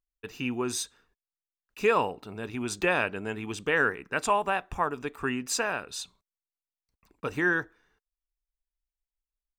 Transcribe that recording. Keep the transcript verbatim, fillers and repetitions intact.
that he was killed and that he was dead and that he was buried. That's all that part of the creed says. But here,